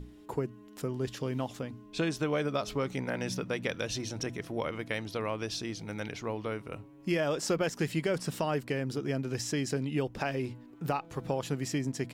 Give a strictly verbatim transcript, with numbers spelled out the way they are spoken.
quid for literally nothing. So is the way that that's working then is that they get their season ticket for whatever games there are this season and then it's rolled over? Yeah, so basically if you go to five games at the end of this season, you'll pay that proportion of your season ticket